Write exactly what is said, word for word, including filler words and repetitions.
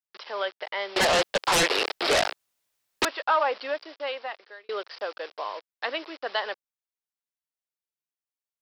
until, like, the end of like, the party. Yeah. Which, oh, I do have to say that Gertie looks so good bald. I think we said that in a